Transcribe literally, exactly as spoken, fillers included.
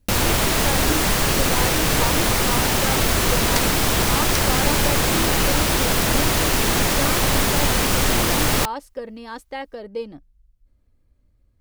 करने आस्तै करदे न।